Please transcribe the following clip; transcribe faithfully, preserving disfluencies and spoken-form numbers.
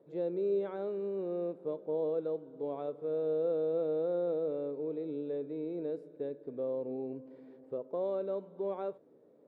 جميعا فقال الضعفاء للذين استكبروا فقال الضعفاء